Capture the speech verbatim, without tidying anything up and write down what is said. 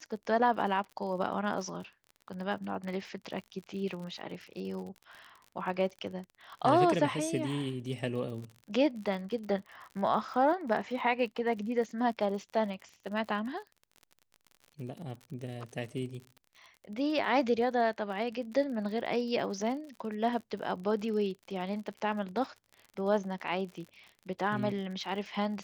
كنت بلعب ألعاب قوة بقى وأنا أصغر. كنا بقى بنقعد نلف في تراك كتير ومش عارف ايه و... وحاجات كده. على اه فكرة بحس صحيح. دي دي حلوة قوي. جدا جدا. مؤخرا بقى في حاجة كده جديدة اسمها كاليستانكس، سمعت عنها؟ لا، ده بتاعت ايه دي؟ دي عادي رياضة طبيعية جدا من غير أي أوزان، كلها بتبقى بودي ويت، يعني انت بتعمل ضغط بوزنك عادي، مم. بتعمل مش عارف هاند